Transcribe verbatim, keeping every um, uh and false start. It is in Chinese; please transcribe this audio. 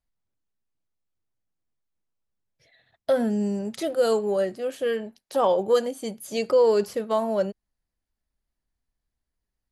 嗯，这个我就是找过那些机构去帮我